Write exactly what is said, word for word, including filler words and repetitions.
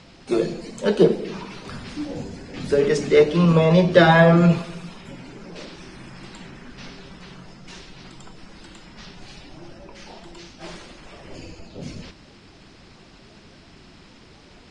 Good. Okay. So it is taking many time.